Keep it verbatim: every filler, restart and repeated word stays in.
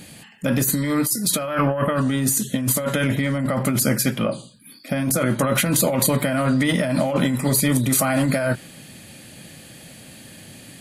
that is mules, sterile water beasts, infertile human couples, et cetera. Hence, reproduction also cannot be an all-inclusive defining character.